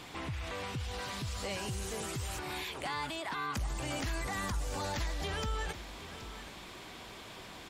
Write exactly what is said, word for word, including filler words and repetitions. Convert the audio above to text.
baby. Got it all figured out, wanna do